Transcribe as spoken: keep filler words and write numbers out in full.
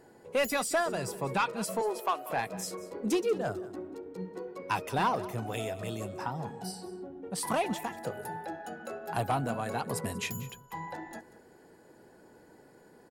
Here at your service for Darkness Falls Fun Facts. Did you know a cloud can weigh a million pounds? A strange factoid. I wonder why that was mentioned.